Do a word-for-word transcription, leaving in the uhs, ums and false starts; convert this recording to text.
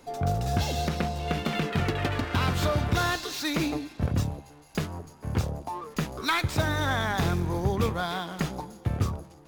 I'm so glad to see nighttime roll around.